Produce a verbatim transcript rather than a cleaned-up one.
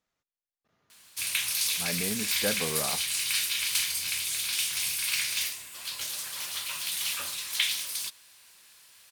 My name is Deborah.